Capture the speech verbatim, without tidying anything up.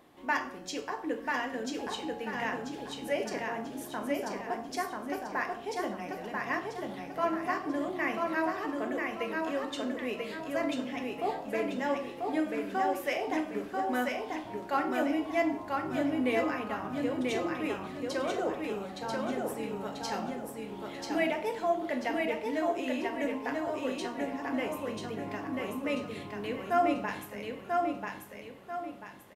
Bạn phải chịu áp lực, bạn lớn chịu chuyện được tình cảm, dễ trải qua những sóng dễ trải qua bất chấp thất bại hết lần này tới lần khác. Con giáp nữ này khao khát có được tình yêu chung thủy, gia đình hạnh phúc bền lâu, nhưng không dễ đạt được ước mơ. Có nhiều nguyên nhân, có nhiều nếu ai đó thiếu nếu ai đó chớ đổ thủy cho nhân duyên vợ chồng. Người đã kết hôn cần đặc biệt lưu ý đừng tạo cơ hội cho người khác nảy sinh tình cảm với mình, nếu không bạn sẽ nếu không bạn sẽ nếu không bạn sẽ